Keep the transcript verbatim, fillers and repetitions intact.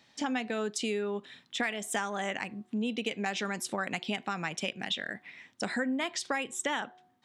Time I go to try to sell it, I need to get measurements for it and I can't find my tape measure. So her next right step